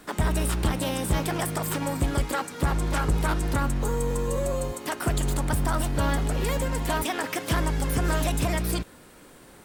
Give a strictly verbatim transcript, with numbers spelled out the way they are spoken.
A prawdzie jest plagie, zajdziam miastowcy, mówi mój trop, trop, trop, trop, trop. Tak хочет, что осталось, но это единый трап. Я на катана, пацана, я делят